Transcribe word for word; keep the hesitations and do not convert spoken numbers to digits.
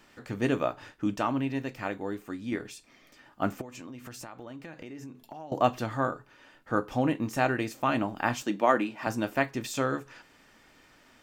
Kvitova, who dominated the category for years. Unfortunately for Sabalenka, it isn't all up to her. Her opponent in Saturday's final, Ashley Barty, has an effective serve